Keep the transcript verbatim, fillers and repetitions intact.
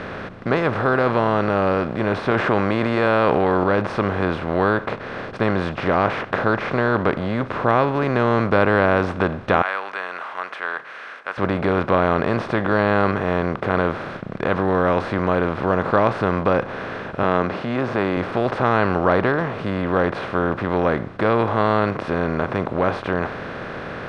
may have heard of on uh, you know, social media or read some of his work. His name is Josh Kirchner, but you probably know him better as the Dialed In Hunter. That's what he goes by on Instagram and kind of everywhere else you might have run across him. But um, he is a full-time writer. He writes for people like Go Hunt and I think Western